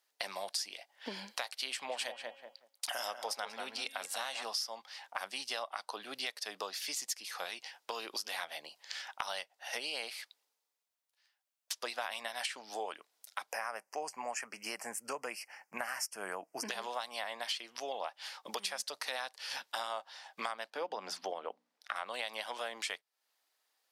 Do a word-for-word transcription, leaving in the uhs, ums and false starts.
emócie. Mm-hmm. Taktiež môže, poznám ľudí a zažil som a videl, ako ľudia, ktorí boli fyzicky chorí, boli uzdravení. Ale hriech vplyvá aj na našu vôľu. A práve post môže byť jeden z dobrých nástrojov uzdravovania mm-hmm. aj našej vôle. Lebo častokrát uh, máme problém s vôľou. Áno, ja nehovorím, že